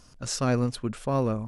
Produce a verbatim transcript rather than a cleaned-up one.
A silence would follow.